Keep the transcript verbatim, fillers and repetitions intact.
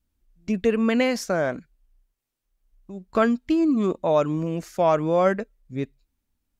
determination to continue or move forward with